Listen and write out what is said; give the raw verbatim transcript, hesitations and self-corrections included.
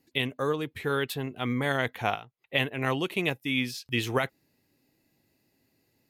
in early Puritan America and, and are looking at these, these records